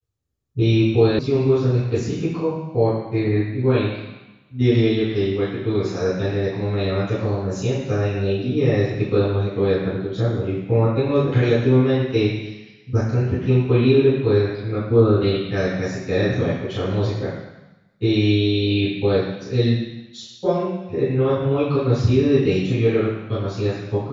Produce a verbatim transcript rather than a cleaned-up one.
Y pues sí, un gusto en específico, porque igual diría yo que igual que tú, o sea, depende de cómo me levante, cómo me sienta en el día, ese tipo de música voy a estar escuchando. Y como tengo relativamente bastante tiempo libre, pues me puedo dedicar casi que a eso, a escuchar música. Y pues el punk eh, no es muy conocido, y de hecho yo lo conocí hace poco